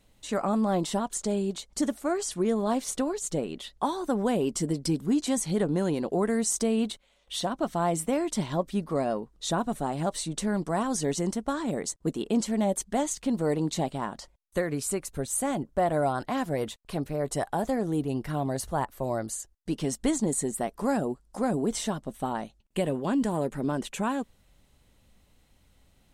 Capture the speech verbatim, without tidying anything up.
your online shop stage to the first real-life store stage, all the way to the did we just hit a million orders stage. Shopify's there to help you grow. Shopify helps you turn browsers into buyers with the internet's best converting checkout. thirty-six percent better on average compared to other leading commerce platforms. Because businesses that grow, grow with Shopify. Get a one dollar per month trial.